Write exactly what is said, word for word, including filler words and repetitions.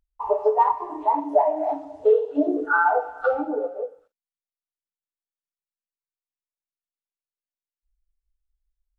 The potassium enzyme eighteen hours ten minutes